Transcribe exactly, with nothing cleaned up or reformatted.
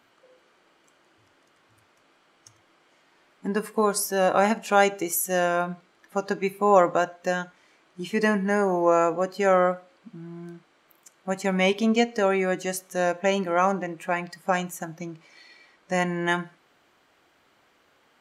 And of course, uh, I have tried this uh, photo before, but uh, if you don't know uh, what you're um, what you're making it, or you're just uh, playing around and trying to find something, then um,